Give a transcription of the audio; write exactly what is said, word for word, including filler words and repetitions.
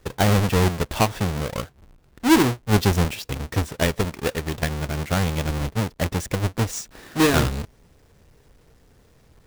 I enjoyed the toffee more. Mm. Which is interesting, because I think that every time that I'm trying it, I'm like, oh, I discovered this. Yeah. Um,